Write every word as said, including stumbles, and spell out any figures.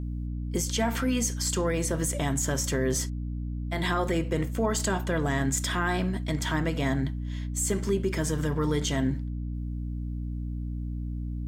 is Jeffrey's stories of his ancestors and how they've been forced off their lands time and time again simply because of their religion.